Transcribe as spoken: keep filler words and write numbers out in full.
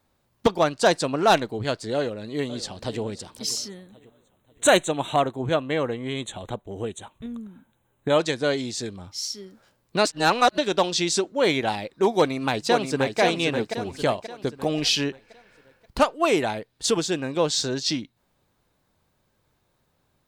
不管再怎么烂的股票，只要有人愿意炒，它就会涨。是，再怎么好的股票，没有人愿意炒，它不会涨。嗯，了解这个意思吗？是。那然而这个东西是未来，如果你买这样子的概念的股票的公司，它未来是不是能够实际